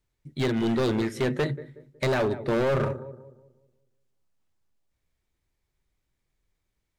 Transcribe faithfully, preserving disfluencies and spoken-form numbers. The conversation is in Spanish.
Y El Mundo dos mil siete, el autor